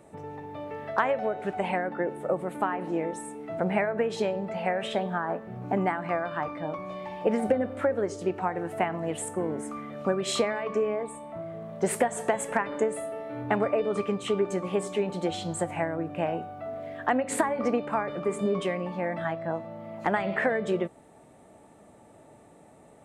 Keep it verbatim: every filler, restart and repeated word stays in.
I have worked with the Haro Group for over five years, from Haro Beijing to Haro Shanghai, and now Haro Haikou. It has been a privilege to be part of a family of schools where we share ideas, discuss best practice, and we're able to contribute to the history and traditions of Haro U K. I'm excited to be part of this new journey here in Haikou, and I encourage you to